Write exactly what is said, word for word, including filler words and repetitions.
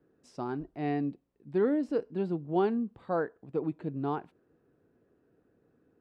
Son, and there is a there's a one part that we could not